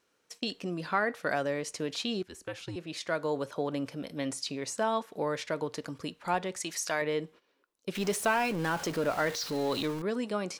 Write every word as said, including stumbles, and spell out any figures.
Feet can be hard for others to achieve, especially if you struggle with holding commitments to yourself or struggle to complete projects you've started. If you decide not to go to art school, you're really going to